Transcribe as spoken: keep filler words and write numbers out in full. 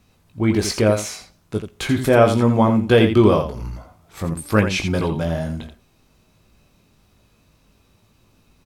we discuss the two thousand one debut album from French metal band